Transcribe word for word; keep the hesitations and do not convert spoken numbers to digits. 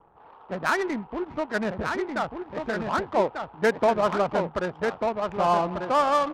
te dan el impulso que necesitas, es el banco de todas las empresas. De todas las empresas.